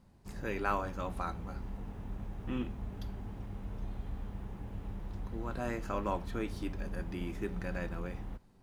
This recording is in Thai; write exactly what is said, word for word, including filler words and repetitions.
เคยเล่าให้เขาฟังปะอืมกูว่าถ้าให้เขาลองช่วยคิดอาจจะดีขึ้นก็ได้นะเว้ย